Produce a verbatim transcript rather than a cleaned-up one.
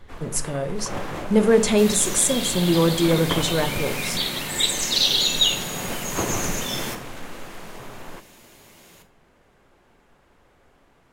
goes, never attained to success in the ordeal of bitter apples.